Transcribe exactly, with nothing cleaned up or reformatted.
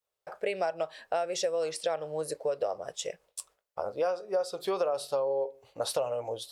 primarno a, više voliš stranu muziku od domaće? Ja, ja sam ti odrastao na stranoj muzici.